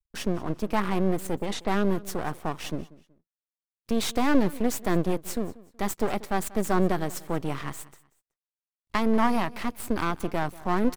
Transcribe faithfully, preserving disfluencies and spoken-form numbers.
und die Geheimnisse der Sterne zu erforschen. Die Sterne flüstern dir zu, dass du etwas Besonderes vor dir hast. Ein neuer katzenartiger Freund